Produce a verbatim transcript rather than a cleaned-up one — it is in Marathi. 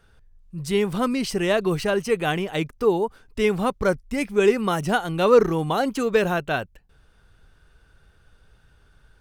जेव्हा मी श्रेया घोषालची गाणी ऐकतो तेव्हा प्रत्येक वेळी माझ्या अंगावर रोमांच उभे राहतात.